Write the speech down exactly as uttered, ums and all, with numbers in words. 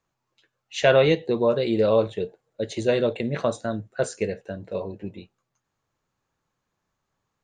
شرایط دوباره ایدئال شد و چیزهایی را که میخواستم پس گرفتم تا حدودی.